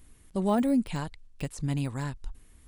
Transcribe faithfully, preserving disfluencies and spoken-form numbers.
The wandering cat gets many a rap.